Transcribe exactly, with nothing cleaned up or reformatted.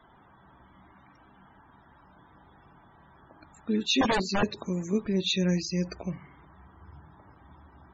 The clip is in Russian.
Включи розетку, выключи розетку.